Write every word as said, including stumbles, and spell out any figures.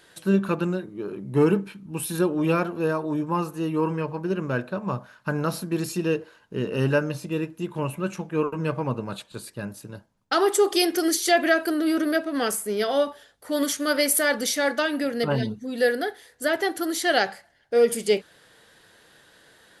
kadını görüp bu size uyar veya uymaz diye yorum yapabilirim belki ama hani nasıl birisiyle e, eğlenmesi gerektiği konusunda çok yorum yapamadım açıkçası kendisine. Ama çok yeni tanışacağı bir hakkında yorum yapamazsın ya. O konuşma vesaire dışarıdan görünebilen Aynen. huylarını zaten tanışarak ölçecek.